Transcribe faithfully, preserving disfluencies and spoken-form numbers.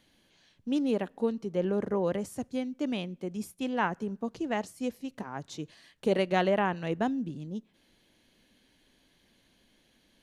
Mini racconti dell'orrore sapientemente distillati in pochi versi efficaci che regaleranno ai bambini